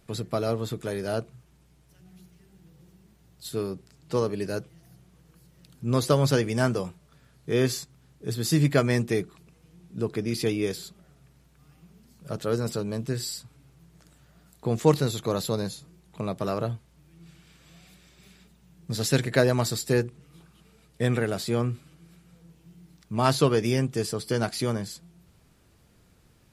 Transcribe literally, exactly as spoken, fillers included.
por su palabra, por su claridad, su toda habilidad. No estamos adivinando. Es específicamente lo que dice ahí es, a través de nuestras mentes, conforte nuestros corazones con la palabra. Nos acerque cada día más a usted en relación, más obedientes a usted en acciones.